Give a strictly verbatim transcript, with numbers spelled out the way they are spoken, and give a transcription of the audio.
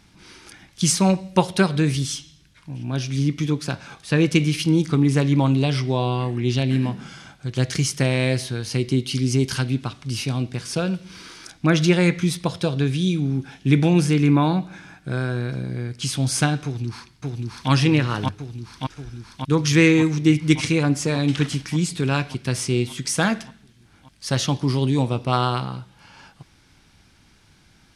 qui sont porteurs de vie. Moi, je dis plutôt que ça. Ça avait été défini comme les aliments de la joie ou les aliments de la tristesse. Ça a été utilisé et traduit par différentes personnes. Moi, je dirais plus porteurs de vie ou les bons éléments euh, qui sont sains pour nous, pour nous, en général. Pour nous, pour nous. Donc, je vais vous dé décrire une, une petite liste là qui est assez succincte, sachant qu'aujourd'hui, on ne va pas...